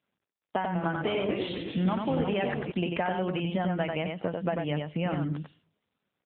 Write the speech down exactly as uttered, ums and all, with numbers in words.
Tanmateix, no podria explicar l'origen d'aquestes variacions.